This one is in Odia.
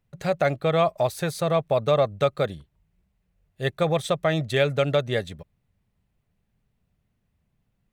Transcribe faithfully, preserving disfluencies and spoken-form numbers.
ଅନ୍ୟଥା ତାଙ୍କର ଅଶେଶର ପଦ ରଦ୍ଦ କରି, ଏକ ବର୍ଷ ପାଇଁ ଜେଲଦଣ୍ଡ ଦିଆଯିବ ।